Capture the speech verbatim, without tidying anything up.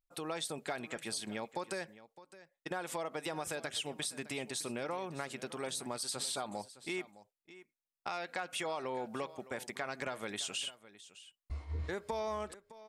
τουλάχιστον κάνει κάποια ζημιά. Οπότε, την άλλη φορά, παιδιά, άμα θέλετε να χρησιμοποιήσετε τι εν τι στο νερό, να έχετε τουλάχιστον μαζί σας σάμο. Ή α, κάποιο άλλο μπλοκ που πέφτει, κάνα gravel ίσως. Λοιπόν,